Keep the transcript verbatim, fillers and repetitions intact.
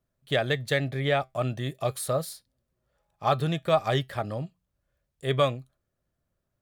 କି Alexandria on the Oxus, ଆଧୁନିକ I Khanoum ଏବଂ